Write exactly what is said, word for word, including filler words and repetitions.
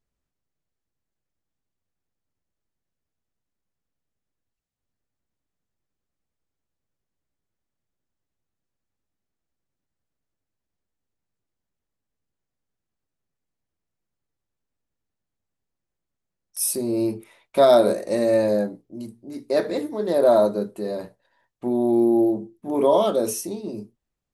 Sim, cara, é, e- e é bem remunerado até. Por, por hora, sim.